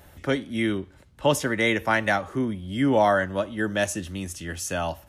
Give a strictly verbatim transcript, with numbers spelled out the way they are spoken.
Put you post every day to find out who you are and what your message means to yourself.